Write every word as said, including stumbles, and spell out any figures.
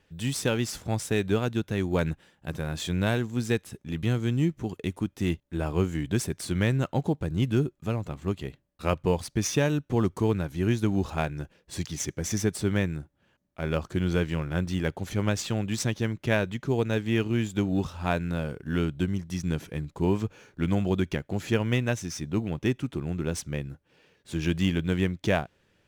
du service français de Radio Taïwan International. Vous êtes les bienvenus pour écouter la revue de cette semaine en compagnie de Valentin Floquet. Rapport spécial pour le coronavirus de Wuhan. Ce qui s'est passé cette semaine. Alors que nous avions lundi la confirmation du cinquième cas du coronavirus de Wuhan, le deux mille dix-neuf nCoV, le nombre de cas confirmés n'a cessé d'augmenter tout au long de la semaine. Ce jeudi, le neuvième cas